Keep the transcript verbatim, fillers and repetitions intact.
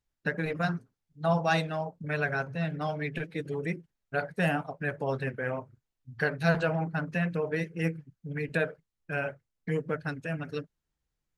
तकरीबन नौ बाई नौ में लगाते हैं, नौ मीटर की दूरी रखते हैं अपने पौधे पे। और गड्ढा जब हम खनते हैं तो भी एक मीटर अ, के ऊपर खनते हैं, मतलब